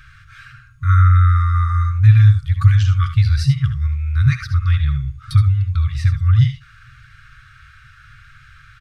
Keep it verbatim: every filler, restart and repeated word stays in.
Un élève du collège de Marquise aussi, en annexe, maintenant il est en seconde au lycée Branly.